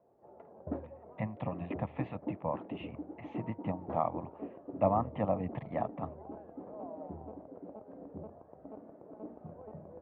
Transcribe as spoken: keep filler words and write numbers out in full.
Entrò nel caffè sotto i portici e sedette a un tavolo, davanti alla vetriata.